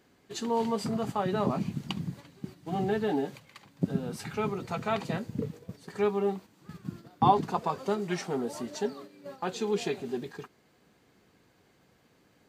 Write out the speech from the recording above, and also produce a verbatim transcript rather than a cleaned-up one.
Açılı olmasında fayda var. Bunun nedeni e, scrubber'ı takarken scrubber'ın alt kapaktan düşmemesi için açı bu şekilde bir kırk